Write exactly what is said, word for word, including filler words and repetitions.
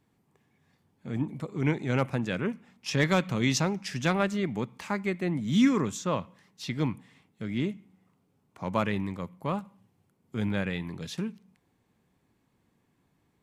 연합한 자를 죄가 더 이상 주장하지 못하게 된 이유로서 지금 여기 법 아래 있는 것과 은 아래 있는 것을